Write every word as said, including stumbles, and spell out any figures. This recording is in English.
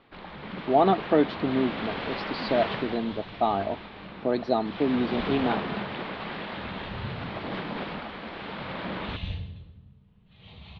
One approach to movement is to search within the file, for example using emap.